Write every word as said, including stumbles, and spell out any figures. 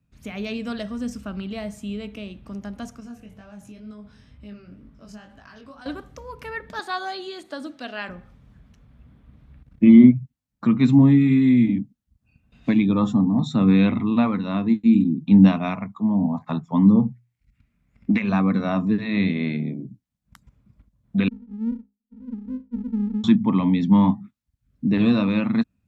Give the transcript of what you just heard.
se haya ido lejos de su familia así, de que con tantas cosas que estaba haciendo, eh, o sea, algo, algo tuvo que haber pasado ahí, está súper raro. Sí, creo que es muy peligroso, ¿no? Saber la verdad y indagar como hasta el fondo de la verdad de, del y por lo mismo debe de haber